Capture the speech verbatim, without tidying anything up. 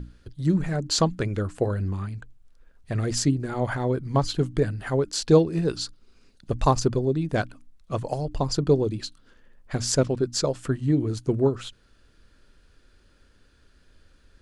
You had something, therefore, in mind, and I see now how it must have been, how it still is, the possibility that, of all possibilities, has settled itself for you as the worst.